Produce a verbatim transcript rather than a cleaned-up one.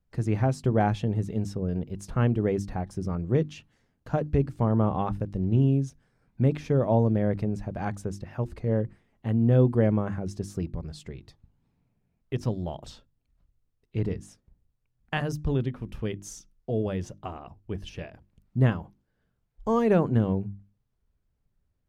because he has to ration his insulin. It's time to raise taxes on rich, cut big pharma off at the knees, make sure all Americans have access to health care, and no grandma has to sleep on the street. It's a lot. It is. As political tweets always are with Cher. Now, I don't know